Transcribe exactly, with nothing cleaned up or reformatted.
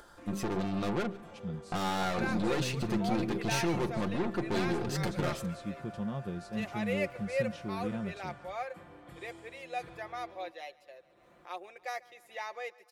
ориентированы на веб, а ящики такие, так еще вот мобилка появилась как раз.